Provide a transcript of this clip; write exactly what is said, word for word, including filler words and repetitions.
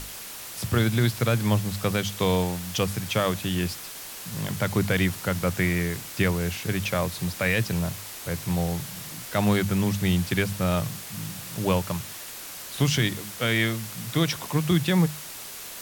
Справедливости ради можно сказать, что в Just Reach Out есть такой тариф, когда ты делаешь Reach Out самостоятельно. Поэтому кому это нужно и интересно, welcome. Слушай, ты очень крутую тему